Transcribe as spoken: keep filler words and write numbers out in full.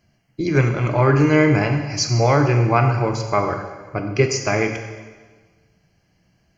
Even an ordinary man has more than one horsepower, but gets tired.